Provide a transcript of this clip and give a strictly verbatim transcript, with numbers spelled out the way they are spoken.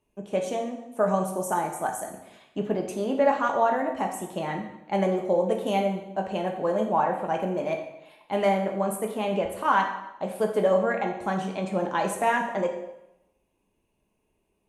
kitchen for homeschool science lesson. You put a teeny bit of hot water in a Pepsi can, and then you hold the can in a pan of boiling water for like a minute. And then once the can gets hot, I flipped it over and plunged it into an ice bath, and the